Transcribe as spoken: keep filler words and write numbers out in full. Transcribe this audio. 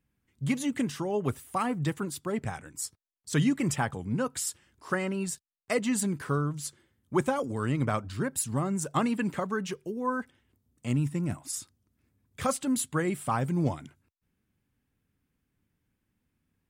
gives you control with five different spray patterns, so you can tackle nooks, crannies, edges, and curves without worrying about drips, runs, uneven coverage, or anything else. Custom Spray five in one.